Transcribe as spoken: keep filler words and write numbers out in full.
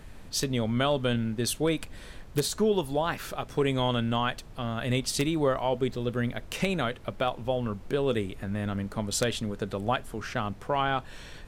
Sydney or Melbourne this week, the School of Life are putting on a night uh, in each city where I'll be delivering a keynote about vulnerability, and then I'm in conversation with the delightful Sian Pryor